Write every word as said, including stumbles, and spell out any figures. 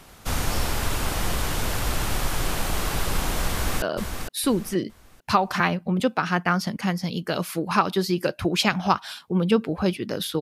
呃，数字抛开，我们就把它当成看成一个符号，就是一个图像化，我们就不会觉得说